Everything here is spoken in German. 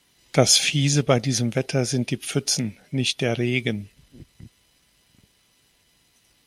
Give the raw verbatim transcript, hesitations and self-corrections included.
Das Fiese bei diesem Wetter sind die Pfützen, nicht der Regen.